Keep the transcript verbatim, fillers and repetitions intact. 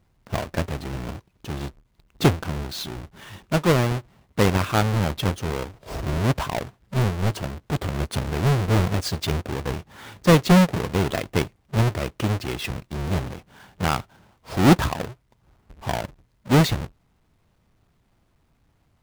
好，代表这个就是健康的食物。那过来北拉夯啊，叫做胡桃，因为我们从不同的种类，因为我们爱吃坚果类，在坚果类来对，应该经济上营养的。那胡桃，好，有想